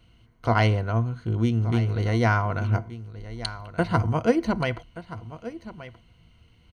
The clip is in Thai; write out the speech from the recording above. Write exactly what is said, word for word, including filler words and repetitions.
ไกลเนาะก็คือวิ่งวิ่งระยะยาวนะครับถ้าถามว่าเอ้ยทำไมถ้าถามว่าเอ้ยทำไม